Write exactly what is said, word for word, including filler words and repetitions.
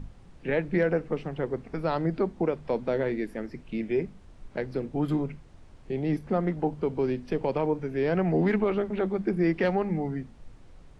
Red বিয়ার্ডের প্রশংসা করতেছে, আমি তো পুরো তবদা গায়ে গেছি। আমি কি রে, একজন হুজুর, ইনি ইসলামিক বক্তব্য দিচ্ছে, কথা বলতেছে, এখানে মুভির প্রশংসা করতেছে, এই কেমন মুভি?